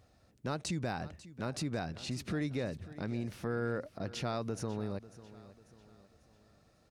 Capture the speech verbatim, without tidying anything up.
Not too bad. Not too bad. She's pretty good. I mean, for a child that's only like